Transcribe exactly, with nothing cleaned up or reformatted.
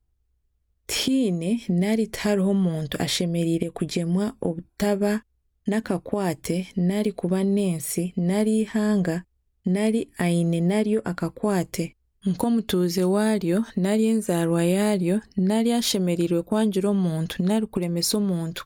Tihaine nari tihariho muntu ashemereire kugemwa obutaba n'akakwate nari kuba n'ensi nari ihanga nari aine naryo akakwate nk'omutuuze waaryo nari enzarwa yaaryo nari ashemereirwe kwangira omuntu nari kuremesa omuntu